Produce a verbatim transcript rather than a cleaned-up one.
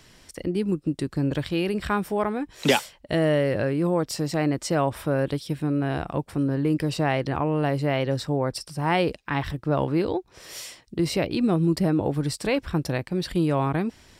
En die moet natuurlijk een regering gaan vormen. Ja. Uh, je hoort, ze zei net zelf, uh, dat je van, uh, ook van de linkerzijde, allerlei zijdes hoort dat hij eigenlijk wel wil. Dus ja, iemand moet hem over de streep gaan trekken. Misschien Johan Remkes.